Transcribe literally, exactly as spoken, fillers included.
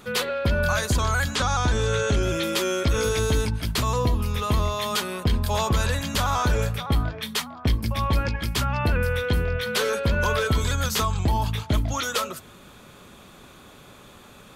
I surrender, yeah, yeah, yeah. Oh Lord, yeah. For Belinda, yeah. For Belinda, yeah. Yeah. Oh baby, give me some more and put it on the